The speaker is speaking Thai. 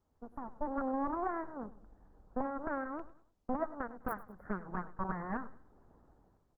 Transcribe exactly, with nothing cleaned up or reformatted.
สอบเป็นวันนี้หรือยังรู้ไหมเรื่องนั้นจากข่าววันไปแล้ว